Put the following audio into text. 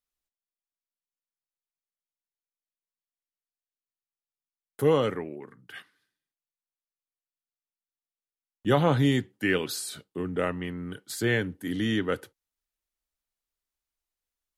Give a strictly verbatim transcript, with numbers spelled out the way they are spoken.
Förord. Jag har hittills under min sent i livet